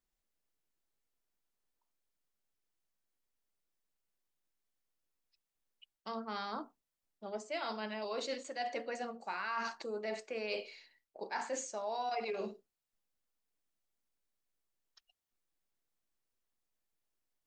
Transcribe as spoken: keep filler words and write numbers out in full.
Aham. Então você ama, né? Hoje você deve ter coisa no quarto, deve ter co- acessório.